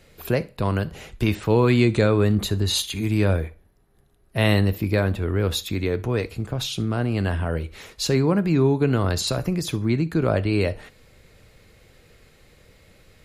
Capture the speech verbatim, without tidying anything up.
reflect on it before you go into the studio. And if you go into a real studio, boy, it can cost some money in a hurry. So you want to be organized. So I think it's a really good idea